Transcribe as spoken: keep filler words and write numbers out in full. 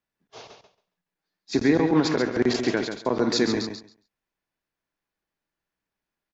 Si bé algunes característiques poden ser més